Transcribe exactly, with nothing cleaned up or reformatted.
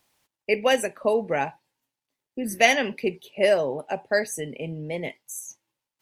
It was a cobra, whose venom could kill a person in minutes.